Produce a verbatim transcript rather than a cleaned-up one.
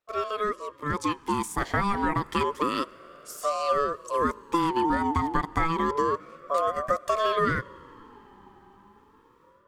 Pero ಈ ಸಹಾಯ ಮಾಡೋಕ್ಕೇನ್ರಿ sir, ಇವತ್ತೇ ವಿಮಾನದಲ್ಲಿ ಬರ್ತಾ ಇರೋದು, ನಿಮಗೆ ಗೊತ್ತಿರಲ್ವಾ?